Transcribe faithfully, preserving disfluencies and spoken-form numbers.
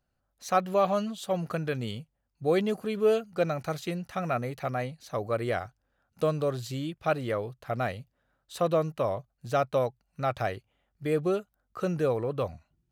सातवाहन समखोन्दोनि बयनिख्रुइबो गोनांथारसिन थांनानै थानाय सावगारिआ दन्दर जि फारिआव थानाय छदन्त जातक नाथाय बेबो खोन्दोआवल' दं।